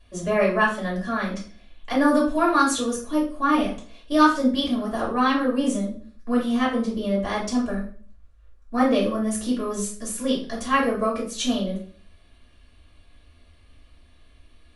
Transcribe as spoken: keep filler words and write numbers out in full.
was very rough and unkind, and though the poor monster was quite quiet, he often beat him without rhyme or reason when he happened to be in a bad temper. One day, when this keeper was asleep, a tiger broke its chain and